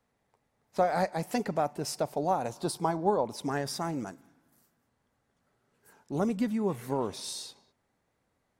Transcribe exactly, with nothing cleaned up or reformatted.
So I, I think about this stuff a lot. It's just my world. It's my assignment. Let me give you a verse